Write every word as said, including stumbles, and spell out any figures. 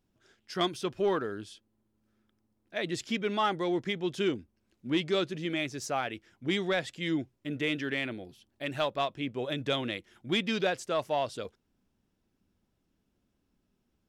Trump supporters, hey, just keep in mind, bro, we're people too. We go to the Humane Society. We rescue endangered animals and help out people and donate. We do that stuff also.